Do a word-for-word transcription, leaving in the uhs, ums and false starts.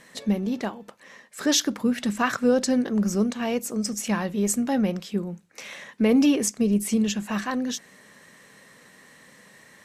Mandy Daub, frisch geprüfte Fachwirtin im Gesundheits- und Sozialwesen bei MenQ. Mandy ist medizinische Fachangestellte